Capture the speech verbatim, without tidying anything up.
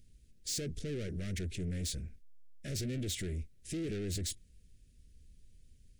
said playwright Roger Q. Mason. As an industry, theater is experiencing